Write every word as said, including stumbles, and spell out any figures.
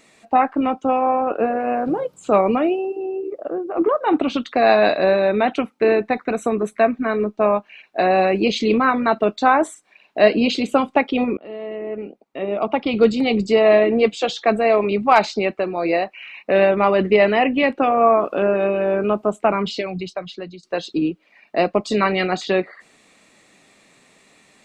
Tak, no to no i co? No i oglądam troszeczkę meczów, te, które są dostępne, no to jeśli mam na to czas, jeśli są w takim, o takiej godzinie, gdzie nie przeszkadzają mi właśnie te moje małe dwie energie, to, no to staram się gdzieś tam śledzić też i poczynania naszych